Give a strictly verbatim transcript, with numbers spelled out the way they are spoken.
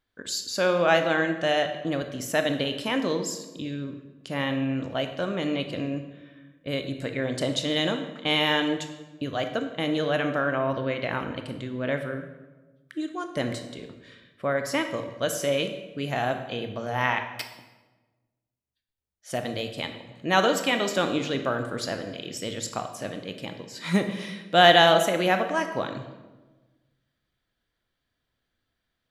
So I learned that, you know, with these seven day candles, you can light them and they can, it, you put your intention in them and you light them and you let them burn all the way down. They can do whatever you'd want them to do. For example, let's say we have a black seven day candle. Now those candles don't usually burn for seven days. They just call it seven day candles. But uh, let's say we have a black one.